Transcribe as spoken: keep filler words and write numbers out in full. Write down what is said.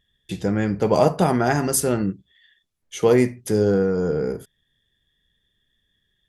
تمام. طب اقطع معاها مثلا شوية آه،